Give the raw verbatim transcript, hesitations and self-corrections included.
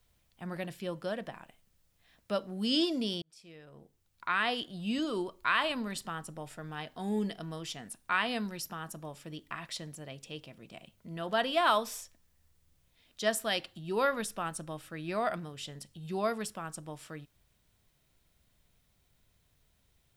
and we're going to feel good about it. But we need to, I, you, I am responsible for my own emotions. I am responsible for the actions that I take every day. Nobody else. Just like you're responsible for your emotions, you're responsible for